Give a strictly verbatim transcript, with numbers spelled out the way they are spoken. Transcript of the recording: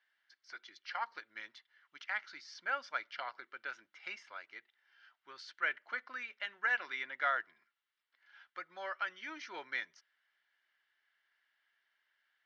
such as chocolate mint, which actually smells like chocolate but doesn't taste like it, will spread quickly and readily in a garden. But more unusual mints,